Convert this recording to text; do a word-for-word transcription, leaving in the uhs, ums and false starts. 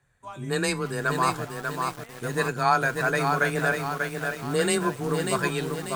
நினைவு தினமாக எதிர்கால தலைமுறையினர் நினைவு கூறும் வகையில்